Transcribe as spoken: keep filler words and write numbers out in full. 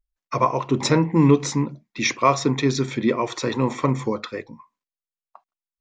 Aber auch Dozenten nutzen die Sprachsynthese für die Aufzeichnung von Vorträgen.